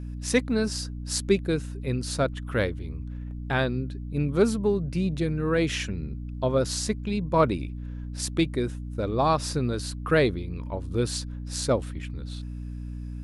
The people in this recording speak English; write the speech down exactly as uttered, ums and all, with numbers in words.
Sickness speaketh in such craving, and invisible degeneration of a sickly body speaketh the larcenous craving of this selfishness.